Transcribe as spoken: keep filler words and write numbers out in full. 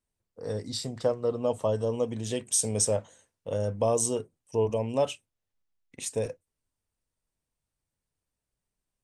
e, iş imkanlarından faydalanabilecek misin? Mesela e, bazı programlar işte